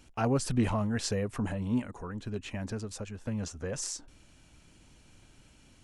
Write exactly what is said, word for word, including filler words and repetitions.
I was to be hung or saved from hanging according to the chances of such a thing as this?